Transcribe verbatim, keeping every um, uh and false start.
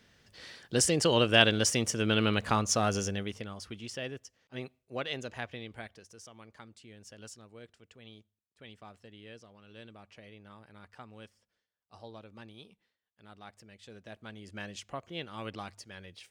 Listening to all of that and listening to the minimum account sizes and everything else, would you say that, I mean, what ends up happening in practice? Does someone come to you and say, listen, I've worked for twenty, twenty-five, thirty years. I want to learn about trading now, and I come with a whole lot of money, and I'd like to make sure that that money is managed properly, and I would like to manage